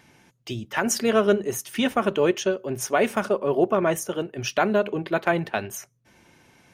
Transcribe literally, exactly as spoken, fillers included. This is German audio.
Die Tanzlehrerin ist vierfache Deutsche und zweifache Europameisterin im Standard- und Lateintanz.